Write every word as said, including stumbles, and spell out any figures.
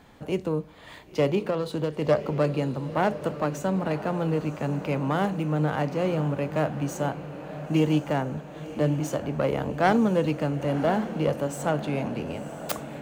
itu. Jadi kalau sudah tidak kebagian tempat, terpaksa mereka mendirikan kemah di mana aja yang mereka bisa dirikan. Dan bisa dibayangkan mendirikan tenda di atas salju yang dingin.